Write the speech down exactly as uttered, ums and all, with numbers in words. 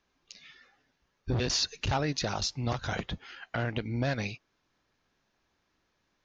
This Kalijas knockout earned many